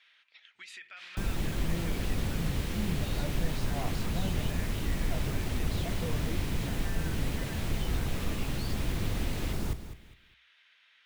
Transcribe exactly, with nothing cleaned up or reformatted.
Oui, c'est pas mal.